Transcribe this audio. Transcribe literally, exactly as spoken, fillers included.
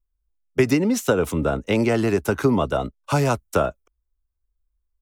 Bedenimiz tarafından engellere takılmadan hayatta,